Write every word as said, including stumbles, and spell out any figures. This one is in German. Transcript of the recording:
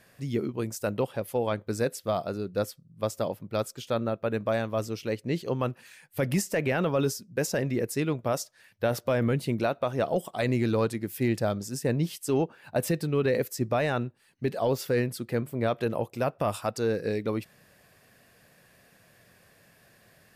die ja übrigens dann doch hervorragend besetzt war. Also das, was da auf dem Platz gestanden hat bei den Bayern, war so schlecht nicht. Und man vergisst ja gerne, weil es besser in die Erzählung passt, dass bei Mönchengladbach ja auch einige Leute gefehlt haben. Es ist ja nicht so, als hätte nur der F C Bayern mit Ausfällen zu kämpfen gehabt, denn auch Gladbach hatte, äh, glaube ich,